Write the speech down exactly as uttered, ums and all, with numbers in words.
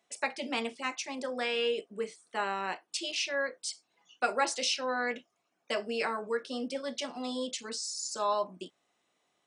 expected manufacturing delay with the t-shirt, but rest assured that we are working diligently to resolve the